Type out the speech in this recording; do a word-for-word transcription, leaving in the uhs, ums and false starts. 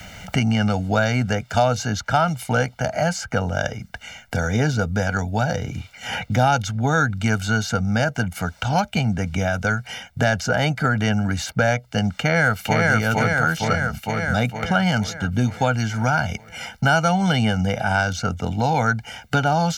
acting in a way that causes conflict to escalate. There is a better way. God's Word gives us a method for talking together that's anchored in respect and care for care, the other care, person. Care, care, Make care, plans care, to do what is right, not only in the eyes of the Lord, but also